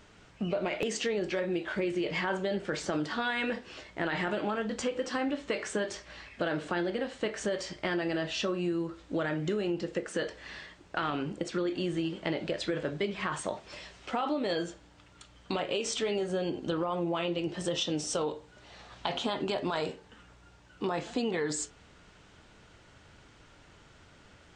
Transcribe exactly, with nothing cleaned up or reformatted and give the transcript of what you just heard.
But my A string is driving me crazy. It has been for some time, and I haven't wanted to take the time to fix it, but I'm finally gonna fix it, and I'm gonna show you what I'm doing to fix it. Um, it's really easy, and it gets rid of a big hassle. Problem is, my A string is in the wrong winding position, so I can't get my, my fingers